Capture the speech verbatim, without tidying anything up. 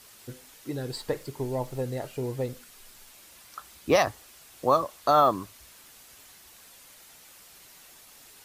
you know, the spectacle rather than the actual event. Yeah. Well, um,